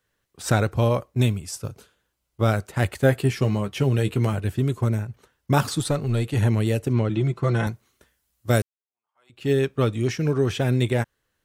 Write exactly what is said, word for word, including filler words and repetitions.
سر پا نمی ایستاد و تک تک شما، چه اونایی که معرفی میکنن، مخصوصا اونایی که حمایت مالی میکنن و که رادیوشون رو روشن نگه